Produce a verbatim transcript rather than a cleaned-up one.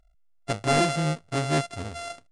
The brazen resistance.